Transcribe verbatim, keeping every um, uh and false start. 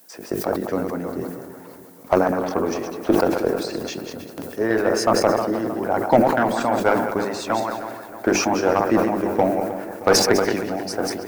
C'est pas du tout une bonne idée. Voilà notre logique, tout à fait aussi. Et la sympathie ou la compréhension vers une position peut changer rapidement de bon, respectivement. Ça, c'est